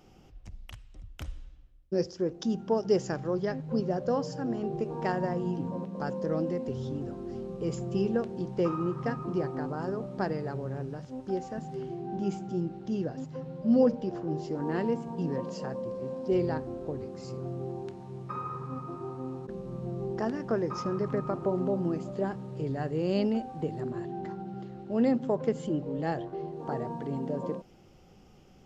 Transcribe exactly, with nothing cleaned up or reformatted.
Nuestro equipo desarrolla cuidadosamente cada hilo, patrón de tejido, estilo y técnica de acabado para elaborar las piezas distintivas, multifuncionales y versátiles de la colección. Cada colección de Pepa Pombo muestra el A D N de la marca, un enfoque singular para prendas de